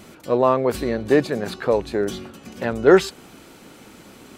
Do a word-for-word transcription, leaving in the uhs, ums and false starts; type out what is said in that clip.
along with the indigenous cultures and their